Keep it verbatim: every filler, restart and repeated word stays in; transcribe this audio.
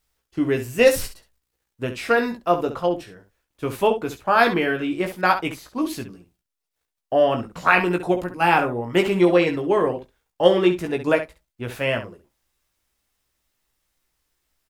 to resist the trend of the culture to focus primarily, if not exclusively, on climbing the corporate ladder or making your way in the world, only to neglect your family.